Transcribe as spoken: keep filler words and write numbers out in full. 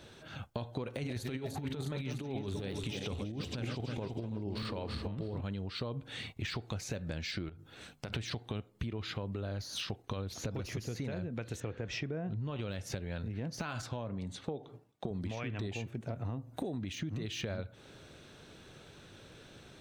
akkor egyrészt a joghurt az meg is dolgozza egy kicsit a húst, mert sokkal omlósabb, porhanyósabb, és sokkal szebben sül. Tehát, hogy sokkal pirosabb lesz, sokkal szebb lesz a színe. Beteszel a tepsibe? Nagyon egyszerűen. Igen? száz harminc fok, kombi Majdnem sütés. Kombi sütéssel.